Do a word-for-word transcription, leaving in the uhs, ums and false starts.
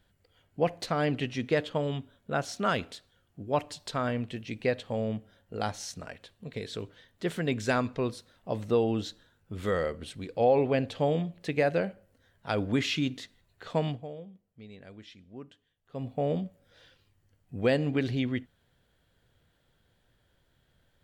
What time did you get home last night? What time did you get home last night? Okay, so different examples of those verbs. We all went home together. I wish he'd come home, meaning I wish he would come home. When will he return?